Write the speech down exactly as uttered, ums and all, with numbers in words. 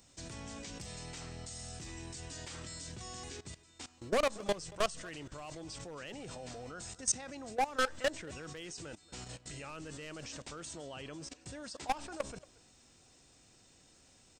One of the most frustrating problems for any homeowner is having water enter their basement. Beyond the damage to personal items, there is often a